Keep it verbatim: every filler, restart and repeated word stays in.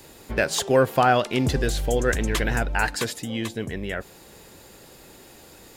that score file into this folder, and you're going to have access to use them in the